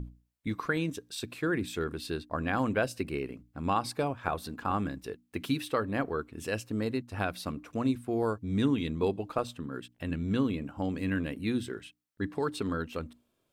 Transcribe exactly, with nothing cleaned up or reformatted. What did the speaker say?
Ukraine's security services are now investigating, and Moscow hasn't commented. The Kyivstar network is estimated to have some twenty-four million mobile customers and a million home internet users. Reports emerged on